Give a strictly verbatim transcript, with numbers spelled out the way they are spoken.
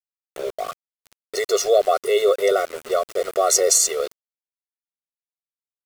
Ja sit jos huomaa, että ei ole elänyt ja on tehnyt vaan sessioita,